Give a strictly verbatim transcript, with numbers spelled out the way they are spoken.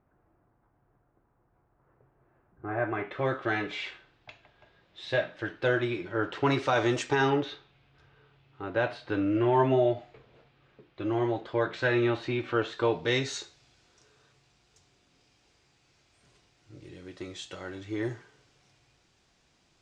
I have my torque wrench set for thirty or twenty-five inch pounds. Uh, that's the normal, the normal torque setting you'll see for a scope base. Get everything started here.